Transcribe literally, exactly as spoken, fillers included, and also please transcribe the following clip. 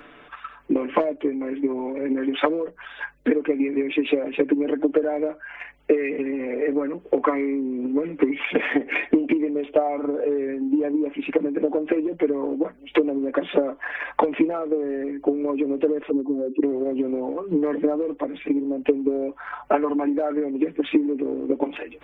do olfato e máis do, e máis do sabor, pero que a día de hoxe xa, xa teño recuperada, e, eh, bueno, o cal, bueno, pois, impídeme estar eh, día a día físicamente no concello, pero, bueno, estou na miña casa confinado, eh, con un ollo no teléfono, con outro ollo no, no ordenador, para seguir mantendo a normalidade o mellor posible do, do concello.